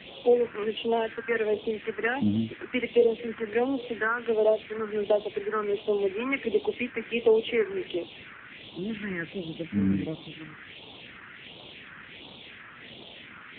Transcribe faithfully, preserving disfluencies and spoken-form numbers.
Полностью начинается первое сентября. Mm-hmm. Перед первым сентябрем всегда говорят, что нужно дать определенную сумму денег или купить какие-то учебники. Не знаю, я тоже такое mm-hmm.